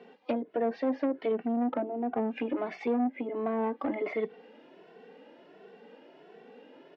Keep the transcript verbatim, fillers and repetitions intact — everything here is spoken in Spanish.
El proceso termina con una confirmación firmada con el certificado